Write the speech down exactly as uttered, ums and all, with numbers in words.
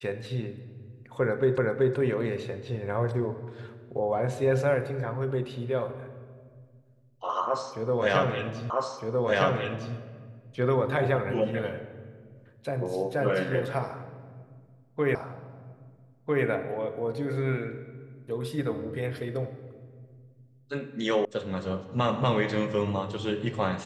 嫌弃，或者被或者被队友也嫌弃，然后就我玩 C S 二经常会被踢掉的，啊，觉得我我要像人机，打死，觉得我我要像人机，觉得我太像人机了，我战绩不战绩又会，差，会的会的，我我就是游戏的无边黑洞。那你有叫什么来着？漫漫威争锋吗？就是一款